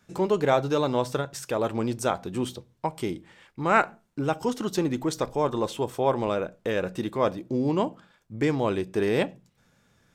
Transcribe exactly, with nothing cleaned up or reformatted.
secondo grado della nostra scala armonizzata, giusto? Ok, ma la costruzione di questo accordo, la sua formula era, ti ricordi, uno, bemolle tre,